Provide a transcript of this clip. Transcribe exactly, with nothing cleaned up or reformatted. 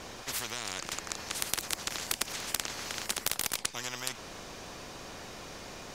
For that, I'm going to make